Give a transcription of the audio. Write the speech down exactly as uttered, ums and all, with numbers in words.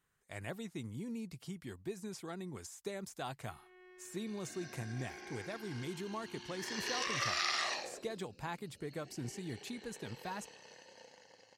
and everything you need to keep your business running with Stamps dot com. Seamlessly connect with every major marketplace and shopping cart. Schedule package pickups and see your cheapest and fast...